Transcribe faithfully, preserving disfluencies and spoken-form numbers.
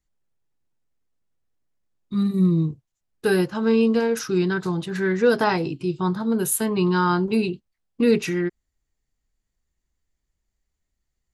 嗯，对，他们应该属于那种就是热带地方，他们的森林啊，绿